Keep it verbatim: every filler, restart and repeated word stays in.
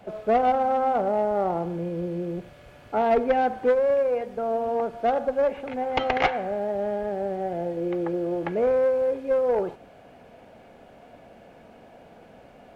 Sami ayate do sadveshne umeyo